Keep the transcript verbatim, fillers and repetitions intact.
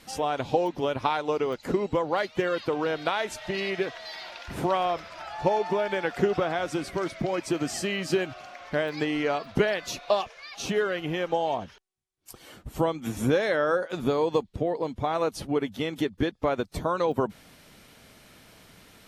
Line Hoagland, high-low to Akuba right there at the rim. Nice feed from Hoagland, and Akuba has his first points of the season, and the uh, bench up cheering him on. From there, though, the Portland Pilots would again get bit by the turnover.